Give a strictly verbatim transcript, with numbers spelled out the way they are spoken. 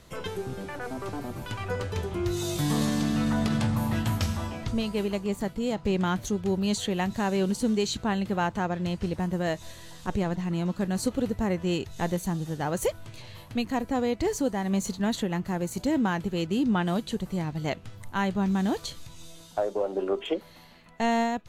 මේ ගෙවිලා ගිය සතියේ අපේ මාතෘ භූමියේ ශ්‍රී ලංකාවේ උණුසුම් දේශපාලනික වාතාවරණය පිළිබඳව අපි අවධානය යොමු කරන සුපුරුදු පරිදි අද සඳුදා දවසේ මේ කාර්යයට සූදානම්ව සිටිනවා ශ්‍රී ලංකාවේ සිට මාධ්‍යවේදී මනෝජ් චුටතියාවල. ආයුබෝවන් මනෝජ්. ආයුබෝවන් දිල්රුක්ෂි.